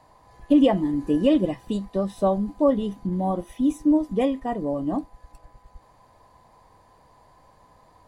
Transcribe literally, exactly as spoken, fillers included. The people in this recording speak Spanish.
El diamante y el grafito son polimorfismos del carbono.